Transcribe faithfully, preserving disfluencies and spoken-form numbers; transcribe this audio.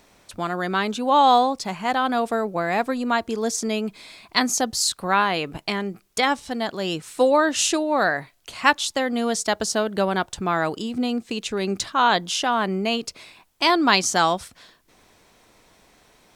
Just want to remind you all to head on over wherever you might be listening and subscribe. And definitely, for sure, catch their newest episode going up tomorrow evening featuring Todd, Sean, Nate, and myself.